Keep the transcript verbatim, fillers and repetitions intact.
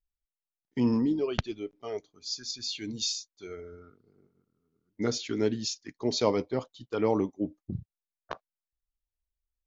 Une minorité de peintres sécessionnistes, euh, nationalistes et conservateurs quitte alors le groupe.